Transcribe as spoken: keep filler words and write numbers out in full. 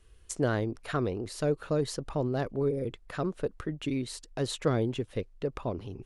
Its name coming so close upon that word, comfort produced a strange effect upon him.